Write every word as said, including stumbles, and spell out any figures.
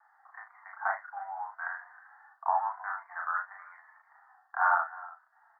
There's Duke High School, there's almost no universities. Um,